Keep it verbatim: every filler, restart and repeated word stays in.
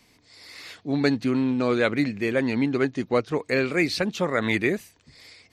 Un veintiuno de abril del año mil novecientos noventa y cuatro, el rey Sancho Ramírez